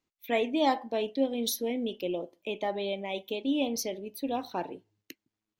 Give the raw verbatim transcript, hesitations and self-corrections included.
Fraideak bahitu egin zuen Mikelot, eta bere nahikerien zerbitzura jarri.